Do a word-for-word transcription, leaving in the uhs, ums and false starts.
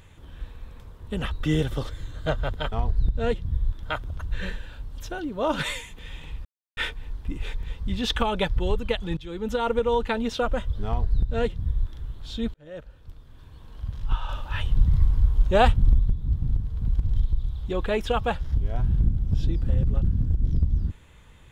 Isn't that beautiful? No. Hey, I'll tell you what, you just can't get bored of getting enjoyment out of it all, can you, Strapper? No. Hey, superb. Oh, hey. Yeah? You okay, Trapper? Yeah. Superb, lad.